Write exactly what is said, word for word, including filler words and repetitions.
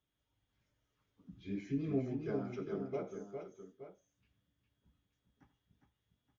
J'ai fini mon bouquin, je te le passe ?